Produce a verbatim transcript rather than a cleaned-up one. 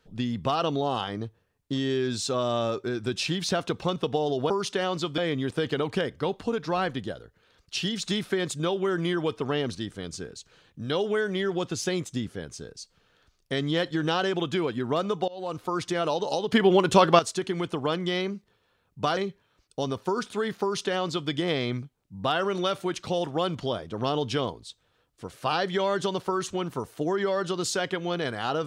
The bottom line is uh, the Chiefs have to punt the ball away. First downs of the day, and you're thinking, okay, go put a drive together. Chiefs defense nowhere near what the Rams defense is. Nowhere near what the Saints defense is. And yet you're not able to do it. You run the ball on first down. All the, all the people want to talk about sticking with the run game. By, on the first three first downs of the game, Byron Leftwich called run play to Ronald Jones. For five yards on the first one, for four yards on the second one, and out of